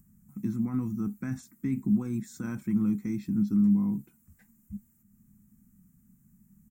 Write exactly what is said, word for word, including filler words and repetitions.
is one of the best big wave surfing locations in the world.